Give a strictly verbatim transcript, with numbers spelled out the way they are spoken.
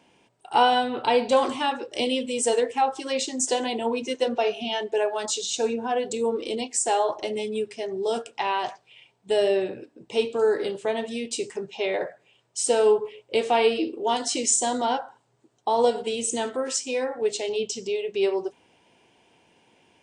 Um, I don't have any of these other calculations done. I know we did them by hand, but I want you to show you how to do them in Excel, and then you can look at the paper in front of you to compare. So if I want to sum up all of these numbers here, which I need to do to be able to